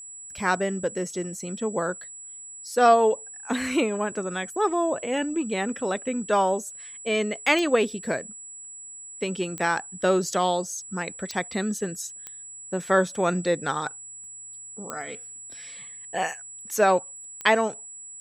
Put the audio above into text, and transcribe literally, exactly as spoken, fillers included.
cabin, but this didn't seem to work. So he went to the next level and began collecting dolls in any way he could, thinking that those dolls might protect him since the first one did not. Right. Uh, so I don't